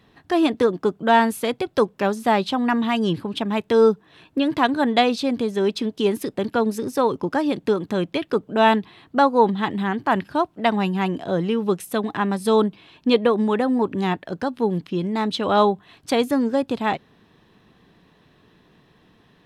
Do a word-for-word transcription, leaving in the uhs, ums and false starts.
Các hiện tượng cực đoan sẽ tiếp tục kéo dài trong năm hai nghìn không trăm hai mươi tư. Những tháng gần đây trên thế giới chứng kiến sự tấn công dữ dội của các hiện tượng thời tiết cực đoan, bao gồm hạn hán tàn khốc đang hoành hành ở lưu vực sông Amazon, nhiệt độ mùa đông ngột ngạt ở các vùng phía Nam châu Âu, cháy rừng gây thiệt hại